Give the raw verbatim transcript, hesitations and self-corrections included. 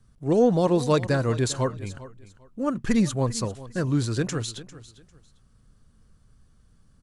Role models like that are disheartening. One pities oneself and loses interest.